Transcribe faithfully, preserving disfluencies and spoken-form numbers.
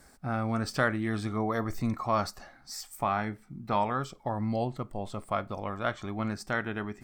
Uh, when it started years ago, everything cost five dollars or multiples of five dollars. Actually, when it started, everything